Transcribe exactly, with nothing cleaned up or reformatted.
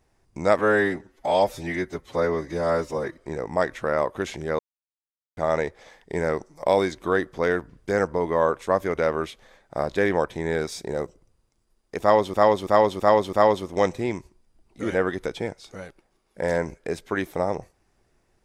not very often you get to play with guys like, you know, Mike Trout, Christian Yelich, Connie, you know, all these great players, Banner Bogarts, Rafael Devers, uh, J D Martinez. You know, if I was with, I was with, I was with, I was with, I was with one team, you right. would never get that chance. Right. And it's pretty phenomenal.